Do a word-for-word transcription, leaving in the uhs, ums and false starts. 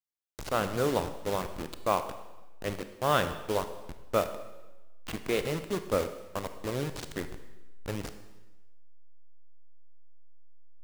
The sign no longer belonged to his father, and the sign belonged to his boat. To get into a boat on a flowing stream, and his